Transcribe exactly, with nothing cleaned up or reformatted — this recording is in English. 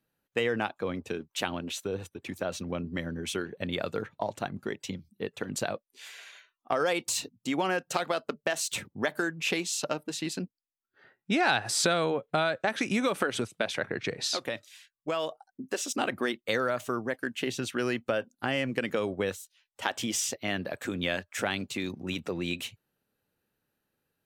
they are not going to challenge the, the two thousand one Mariners or any other all-time great team, it turns out. All right. Do you want to talk about the best record chase of the season? Yeah. So uh, actually, you go first with best record chase. Okay. Well, this is not a great era for record chases, really, but I am going to go with Tatis and Acuna trying to lead the league